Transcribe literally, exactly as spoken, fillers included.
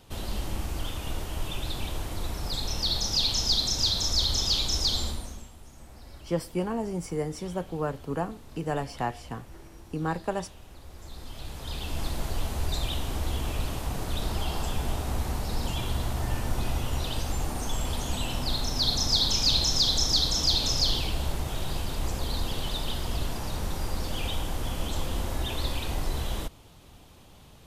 Gestiona les incidències de cobertura i de la xarxa i marca les